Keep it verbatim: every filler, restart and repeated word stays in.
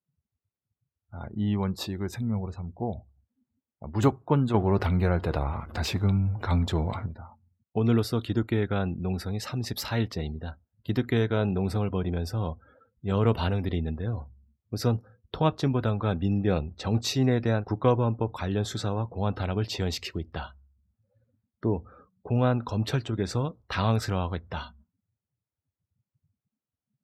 이 원칙을 생명으로 삼고 무조건적으로 단결할 때다. 다시금 강조합니다. 오늘로써 기독교회관 농성이 삼십사 일째입니다. 기독교회관 농성을 벌이면서 여러 반응들이 있는데요. 우선 통합진보당과 민변, 정치인에 대한 국가보안법 관련 수사와 공안 탄압을 지연시키고 있다. 또 공안, 검찰 쪽에서 당황스러워하고 있다.